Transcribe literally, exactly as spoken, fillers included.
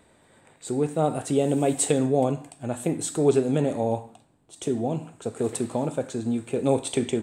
So with that, that's the end of my turn one, and I think the scores at the minute are it's two one because I killed two Carnifexes and you killed no, it's two two.